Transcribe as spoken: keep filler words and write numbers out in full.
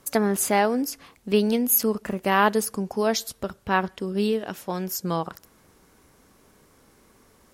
Las damalsauns vegnan surcargadas cun cuosts per parturir affons morts.